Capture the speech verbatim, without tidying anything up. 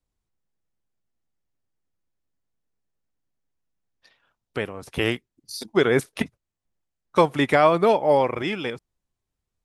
Pero es que, pero es que complicado, no, horrible.